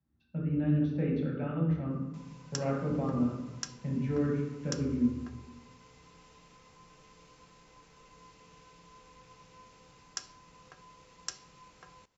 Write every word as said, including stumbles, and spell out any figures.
of the United States are Donald Trump, Barack Obama, and George W.